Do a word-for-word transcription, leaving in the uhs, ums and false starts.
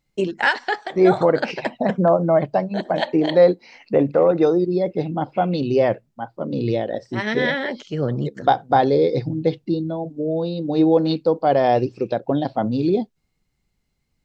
Y, ah, Sí, no. porque no, no es tan infantil del, del todo, yo diría que es más familiar, más familiar, así que Ah, qué eh, bonito. va- vale, es un destino muy, muy bonito para disfrutar con la familia.